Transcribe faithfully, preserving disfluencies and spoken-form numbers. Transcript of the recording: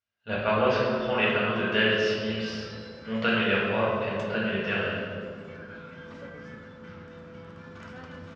La paroisse comprend les hameaux de Dale-Smiths, Montagne-les-Rois et Montagne-les-Terriens.